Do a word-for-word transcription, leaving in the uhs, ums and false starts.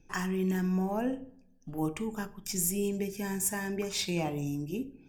Arena Mall bw'otuuka ku kizimbe kya Nsambya Sharing